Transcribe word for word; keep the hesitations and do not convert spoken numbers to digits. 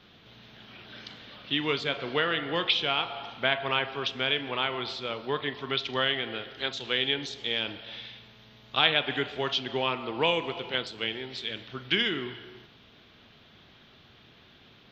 He was at the Waring Workshop back when I first met him, when I was uh, working for Mister Waring and the Pennsylvanians, and I had the good fortune to go on the road with the Pennsylvanians, and Purdue